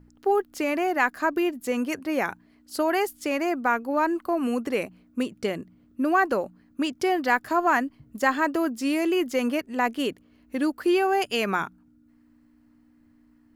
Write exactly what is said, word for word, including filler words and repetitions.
ᱯᱩᱨ ᱪᱮᱬᱮ ᱨᱟᱠᱷᱟᱵᱤᱨ ᱡᱮᱜᱮᱫ ᱨᱮᱭᱟᱜ ᱥᱚᱨᱮᱥ ᱪᱮᱬᱮ ᱵᱟᱜᱽᱣᱟᱱ ᱠᱚ ᱢᱩᱫᱽᱨᱮ ᱢᱤᱫᱴᱟᱝ, ᱱᱚᱣᱟ ᱫᱚ ᱢᱤᱫᱴᱟᱝ ᱨᱟᱠᱷᱟᱣᱟᱱ ᱡᱟᱦᱟᱸ ᱫᱚ ᱡᱤᱭᱟᱹᱞᱤ ᱡᱮᱜᱮᱫ ᱞᱟᱹᱜᱤᱫ ᱨᱩᱠᱷᱤᱭᱟᱹᱣ ᱮ ᱮᱢᱟ ᱾